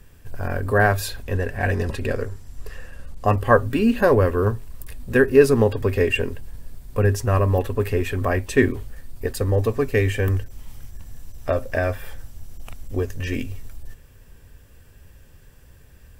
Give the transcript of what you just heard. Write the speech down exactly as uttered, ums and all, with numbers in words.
uh, graphs and then adding them together. On part B, however, there is a multiplication, but it's not a multiplication by two. It's a multiplication of f with g.